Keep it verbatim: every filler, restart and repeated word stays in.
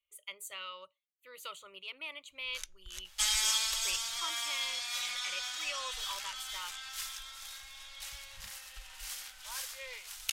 And so through social media management, we you know, create content and edit reels and all that stuff.